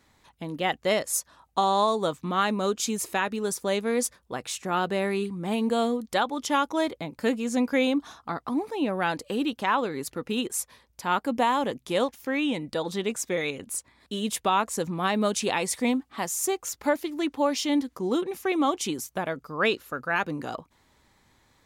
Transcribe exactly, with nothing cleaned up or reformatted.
And get this, all of My Mochi's fabulous flavors, like strawberry, mango, double chocolate, and cookies and cream, are only around eighty calories per piece. Talk about a guilt-free, indulgent experience. Each box of My Mochi ice cream has six perfectly portioned, gluten-free mochis that are great for grab and go.